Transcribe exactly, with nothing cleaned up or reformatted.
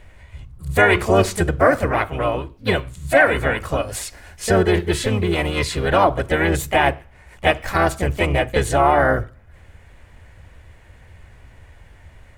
very close to the birth of rock and roll, you know, very, very close. So there, there shouldn't be any issue at all. But there is that that constant thing, that bizarre